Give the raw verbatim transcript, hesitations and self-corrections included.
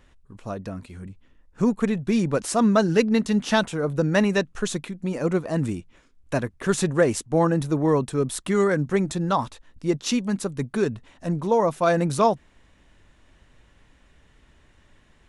replied Don Quixote. "Who could it be but some malignant enchanter of the many that persecute me out of envy, that accursed race born into the world to obscure and bring to naught the achievements of the good, and glorify and exalt